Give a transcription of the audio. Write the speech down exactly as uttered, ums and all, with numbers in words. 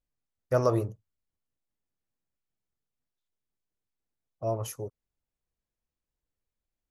يلا بينا. اه مشهور.